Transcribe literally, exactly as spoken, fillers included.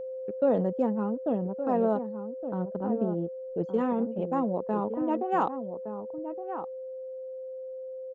就个人的健康、个人的快乐，嗯，可能比有其他人陪伴我要更加重要。